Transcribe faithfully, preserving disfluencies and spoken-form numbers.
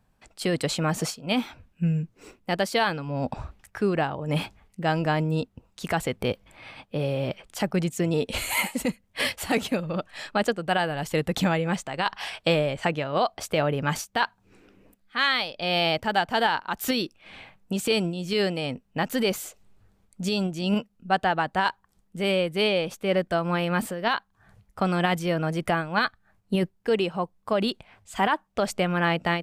躊躇しますしね。うん。私はあのもうクーラーをね、ガンガンに効かせて、えー、着実に作業を、まあちょっとダラダラしてる時もありましたが、えー、作業をしておりました。はい、えー、ただただ暑いにせんにじゅうねん夏です。じんじんバタバタぜいぜいしてると思いますが、このラジオの時間はゆっくりほっこりさらっとしてもらいたい